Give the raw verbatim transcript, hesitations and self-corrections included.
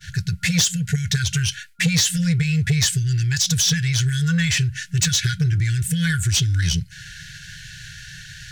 Got the peaceful protesters peacefully being peaceful in the midst of cities around the nation that just happen to be on fire for some reason.